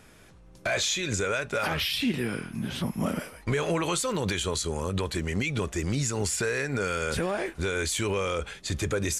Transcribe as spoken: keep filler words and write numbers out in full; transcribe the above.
Achille Zavata. Achille, euh, ne sont... ouais, ouais, ouais. Mais on le ressent dans tes chansons, hein, dans tes mimiques, dans tes mises en scène. Euh, c'est vrai. Euh, sur, euh, c'était pas des